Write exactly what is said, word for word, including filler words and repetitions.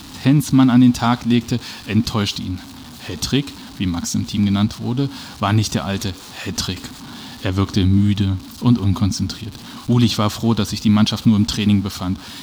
Hensmann an den Tag legte, enttäuschte ihn. Hedrick, wie Max im Team genannt wurde, war nicht der alte Hedrick. Er wirkte müde und unkonzentriert. Ulich war froh, dass sich die Mannschaft nur im Training befand.